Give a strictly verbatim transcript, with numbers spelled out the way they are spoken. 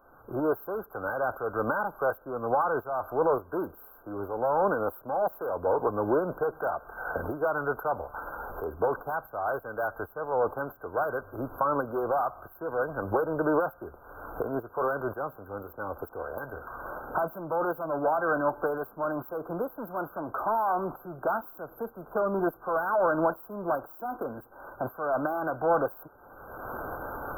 He was safe tonight after a dramatic rescue in the waters off Willows Beach. He was alone in a small sailboat when the wind picked up, and he got into trouble. His boat capsized, and after several attempts to right it, he finally gave up, shivering and waiting to be rescued. K News reporter Andrew Johnson joins us now with the story. Andrew. Hudson boaters on the water in Oak Bay this morning say conditions went from calm to gusts of fifty kilometers per hour in what seemed like seconds. And for a man aboard a